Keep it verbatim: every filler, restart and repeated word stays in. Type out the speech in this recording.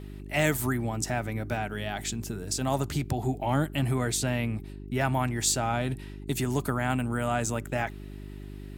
everyone's having a bad reaction to this. And all the people who aren't and who are saying, yeah, I'm on your side, if you look around and realize like that